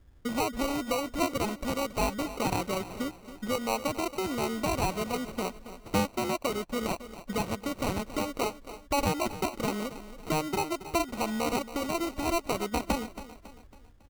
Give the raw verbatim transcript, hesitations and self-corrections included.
ଏହି ବୌଦ୍ଧ ଗ୍ରନ୍ଥରେ ଦାବି କରାଯାଇଛି ଯେ ମଗଧକୁ ନନ୍ଦ ରାଜବଂଶ ଶାସନ କରୁଥିଲା, ଯାହାକୁ ଚାଣକ୍ୟଙ୍କ ପରାମର୍ଶ କ୍ରମେ ଚନ୍ଦ୍ରଗୁପ୍ତ ଧର୍ମର ପୁନରୁଦ୍ଧାର କରିବା ପାଇଁ